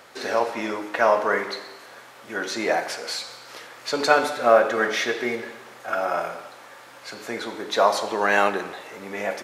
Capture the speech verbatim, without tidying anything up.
to help you calibrate your Z-axis. Sometimes uh, during shipping, uh, some things will get jostled around and, and you may have to